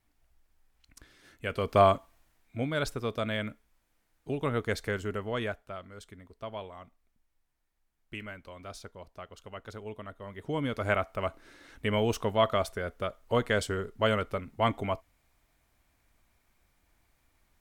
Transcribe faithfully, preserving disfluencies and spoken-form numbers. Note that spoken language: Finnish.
Ja tota, mun mielestä tota, niin, ulkonäkökeskeisyyden voi jättää myöskin niin kuin, tavallaan pimentoon tässä kohtaa, koska vaikka se ulkonäkö onkin huomiota herättävä, niin mä uskon vakaasti, että oikea syy Bajonettan vankkumat